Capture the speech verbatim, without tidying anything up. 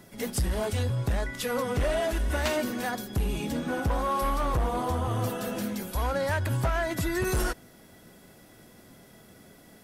and tell you that you're everything I need and more. If only I could find you.